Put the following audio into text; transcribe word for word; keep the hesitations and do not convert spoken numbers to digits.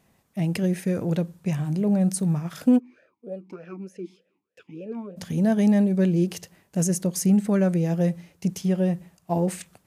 Eingriffe oder Behandlungen zu machen. Und da haben sich Trainer und Trainerinnen überlegt, dass es doch sinnvoller wäre, die Tiere auf